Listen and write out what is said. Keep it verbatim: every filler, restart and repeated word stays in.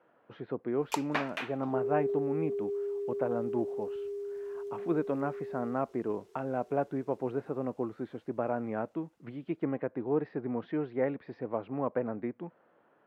Ως ηθοποιός ήμουνα για να μαδάει το μουνί του ο ταλαντούχος. Αφού δεν τον άφησα ανάπηρο, αλλά απλά του είπα πως δεν θα τον ακολουθήσω στην παράνοιά του, βγήκε και με κατηγόρησε δημοσίως για έλλειψη σεβασμού απέναντί του